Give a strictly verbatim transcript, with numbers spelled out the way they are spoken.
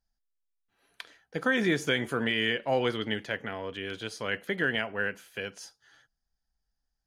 The craziest thing for me, always with new technology, is just like figuring out where it fits.